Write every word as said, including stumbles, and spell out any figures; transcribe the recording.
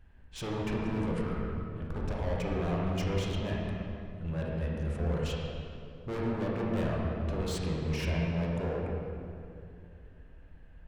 So he took leave of her, and put the halter around his horse's neck, and led him into the forest, where he rubbed him down till his skin was shining like gold.